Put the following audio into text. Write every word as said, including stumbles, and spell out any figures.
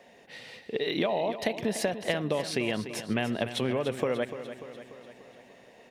Ja, tekniskt sett en dag sent, men eftersom vi var det förra veckan